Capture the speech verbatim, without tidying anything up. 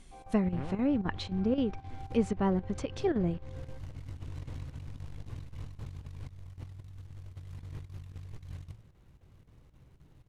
Very, very much indeed. Isabella particularly.